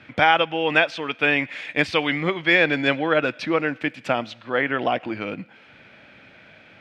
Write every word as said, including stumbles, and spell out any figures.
compatible and that sort of thing. And so we move in, and then we're at a two hundred fifty times greater likelihood